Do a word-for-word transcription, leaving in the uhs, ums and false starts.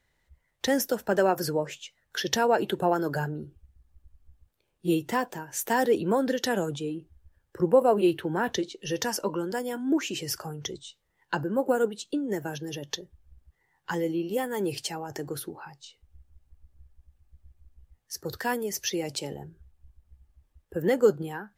Często wpadała w złość, krzyczała i tupała nogami. Jej tata, stary i mądry czarodziej, próbował jej tłumaczyć, że czas oglądania musi się skończyć, aby mogła robić inne ważne rzeczy. Ale Liliana nie chciała tego słuchać. Spotkanie z przyjacielem. Pewnego dnia